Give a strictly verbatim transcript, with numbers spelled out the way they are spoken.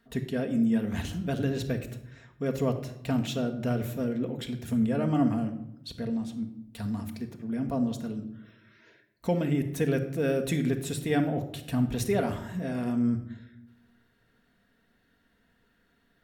tycker jag inger väldigt, väldigt respekt. Och jag tror att kanske därför också lite fungerar med de här spelarna som kan ha haft lite problem på andra ställen. Kommer hit till ett eh, tydligt system och kan prestera. Um,